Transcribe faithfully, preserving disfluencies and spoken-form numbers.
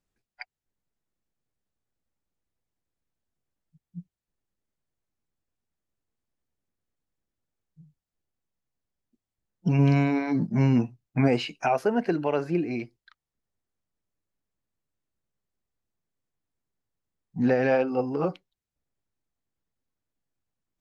مم، مم. ماشي، عاصمة البرازيل ايه؟ لا اله الا الله.